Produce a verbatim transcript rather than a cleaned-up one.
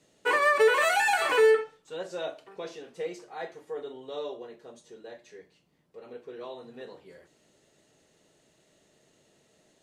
So that's a question of taste. I prefer a little low when it comes to electric, but I'm going to put it all in the middle here.